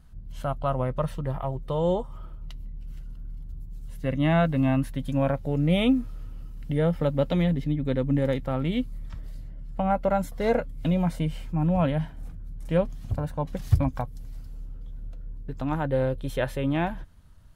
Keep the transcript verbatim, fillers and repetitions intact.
Saklar wiper sudah auto. Setirnya dengan stitching warna kuning. Dia flat bottom ya. Di sini juga ada bendera Italia. Pengaturan setir ini masih manual ya. Tilt, teleskopik lengkap. Di tengah ada kisi A C-nya.